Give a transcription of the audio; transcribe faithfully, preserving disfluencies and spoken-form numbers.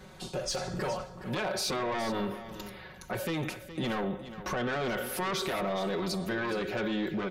But sorry, go on. Yeah, so um, I think, you know, primarily when I first got on, it was very like heavy with